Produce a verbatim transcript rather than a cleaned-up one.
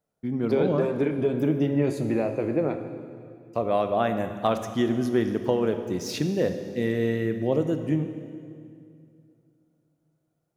Bilmiyorum Dö ama. Döndürüp döndürüp dinliyorsun bir daha tabii değil mi? Tabii abi aynen. Artık yerimiz belli. Power App'teyiz. Şimdi ee, bu arada dün